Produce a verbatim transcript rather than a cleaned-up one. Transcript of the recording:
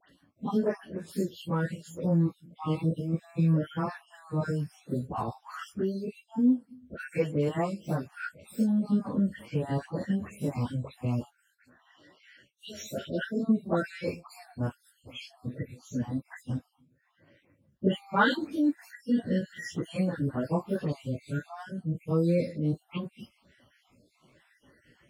应该是四川省南宁市文体保Frieden, Gesellschaft, Singen und Pferde im Fernsehen. Diese Regenwurzeln bezeichnen. Die freundlichsten bestehen an der Woche der Jahren neue Entwicklungen.